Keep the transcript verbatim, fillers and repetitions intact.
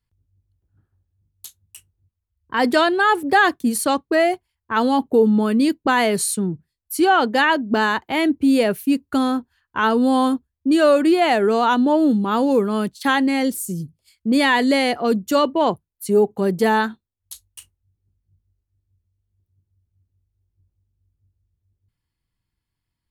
Àjọ NAFDAC sọ pé àwọn kò mọ̀ nípa ẹ̀sùn tí ọ̀gá àgbà N P F fi kan àwọn ní orí ẹ̀rọ amóhùnmáwòrán Channels ní alẹ́ Ọjọ́bọ̀ tí ó kọjá.